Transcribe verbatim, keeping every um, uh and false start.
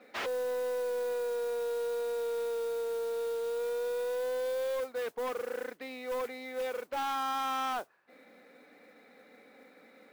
Deportivo Libertad.